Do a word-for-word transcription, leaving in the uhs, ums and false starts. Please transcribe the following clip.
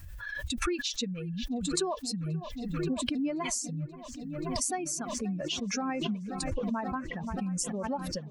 to preach to me, or to talk to me, or to give me a lesson, to say something that shall drive me to put my back up against Lord Lufton.